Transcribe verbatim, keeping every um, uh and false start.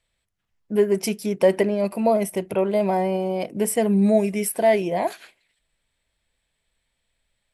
Desde chiquita he tenido como este problema de, de ser muy distraída